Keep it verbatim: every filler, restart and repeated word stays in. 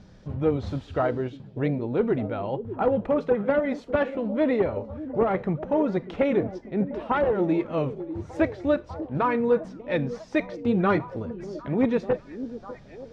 those subscribers ring the Liberty Bell, I will post a very special video where I compose a cadence entirely of sixlets, ninelets, and sixty-ninth lets. And we just hit